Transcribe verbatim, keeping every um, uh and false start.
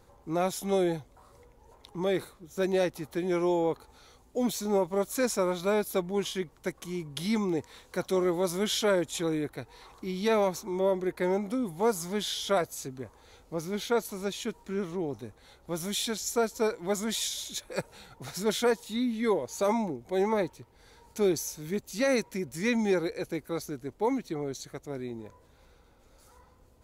на основе моих занятий, тренировок, умственного процесса рождаются больше такие гимны, которые возвышают человека. И я вам, вам рекомендую возвышать себя. Возвышаться за счет природы. Возвышаться, возвыш... возвышать ее саму. Понимаете? То есть, ведь я и ты, две меры этой красоты. Помните мое стихотворение?